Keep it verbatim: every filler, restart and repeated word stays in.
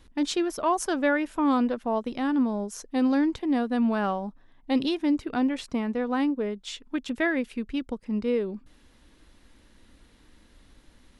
And she was also very fond of all the animals, and learned to know them well, and even to understand their language, which very few people can do.